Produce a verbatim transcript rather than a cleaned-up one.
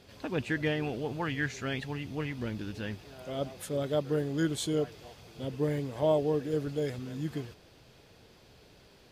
Talk about your game. What, what are your strengths? What do you, what do you bring to the team? I feel like I bring leadership, and I bring hard work every day. I mean, you can